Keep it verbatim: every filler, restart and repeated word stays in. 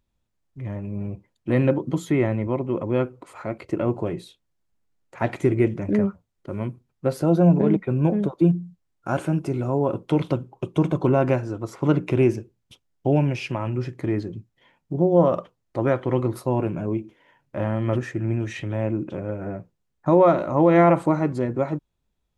يعني لان ب- بصي يعني برضو ابويا في حاجات كتير قوي كويس، في حاجات كتير جدا كمان. امم. تمام. بس هو زي ما بقول امم. لك امم. النقطه دي، عارفه انت اللي هو التورته التورته كلها جاهزه بس فاضل الكريزه. هو مش ما عندوش الكريزه دي. وهو طبيعته راجل صارم قوي، آه ملوش في اليمين والشمال. آه هو هو يعرف واحد زائد واحد